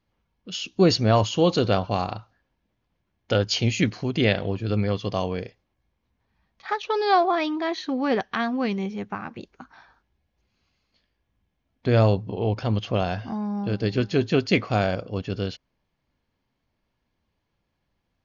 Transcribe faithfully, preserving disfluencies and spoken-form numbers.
为什么要说这段话的情绪铺垫，我觉得没有做到位。他说那段话应该是为了安慰那些芭比吧？对啊，我我看不出来。哦，对对，就就就这块，我觉得